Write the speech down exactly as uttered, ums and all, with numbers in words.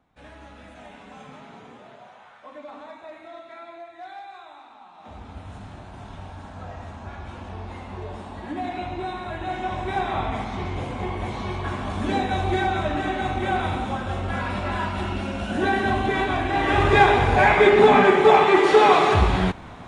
Oke, bahasa itu kalian ya. Let up ya, let up ya. Let up ya, let up ya. Let up ya, let up ya. Everybody fucking talk.